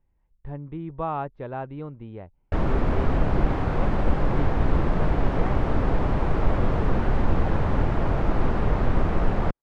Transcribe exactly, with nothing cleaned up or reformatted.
ठंडी ब्हाऽ चला दी होंदी ऐ।